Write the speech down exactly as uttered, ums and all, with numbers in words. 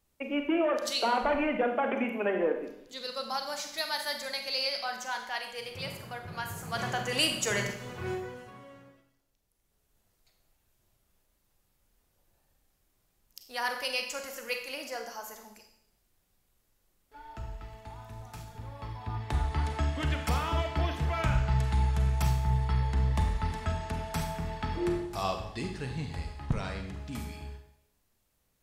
की थी और कहा था कि ये जनता के बीच में नहीं रहती। जी बिल्कुल, बहुत बहुत शुक्रिया हमारे साथ जुड़ने के लिए और जानकारी देने के लिए। इस खबर पर हमारे संवाददाता दिलीप जुड़े थे। यहाँ रुकेंगे एक छोटे से ब्रेक के लिए, जल्द हाजिर होंगे। आप देख रहे हैं प्राइम टीवी।